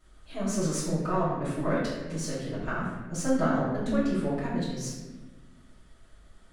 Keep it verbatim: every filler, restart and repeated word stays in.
House has a small garden before it, the circular path, a sundial, and twenty-four cabbages.